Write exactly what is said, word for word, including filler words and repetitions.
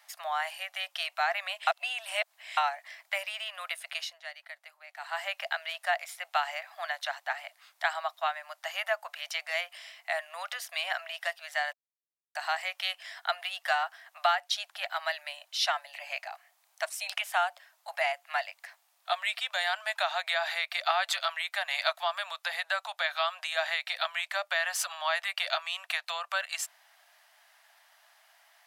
इस मुआहदे के बारे में अपील है और तहरीरी नोटिफिकेशन जारी करते हुए कहा है कि अमेरिका इससे बाहर होना चाहता है। ताहम अक़वाम मुत्तहिदा को भेजे गए नोटिस में अमेरिका की वज़ारत कहा है कि अमेरिका बातचीत के अमल में शामिल रहेगा। तफसील के साथ उबैद मलिक। अमरीकी बयान में कहा गया है कि आज अमेरिका ने अक़वाम मुत्तहिदा को पैगाम दिया है कि अमेरिका पेरिस मुआहदे के अमीन के तौर पर इस